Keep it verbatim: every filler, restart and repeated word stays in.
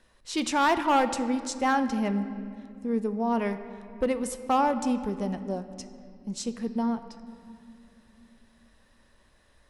She tried hard to reach down to him through the water, but it was far deeper than it looked, and she could not.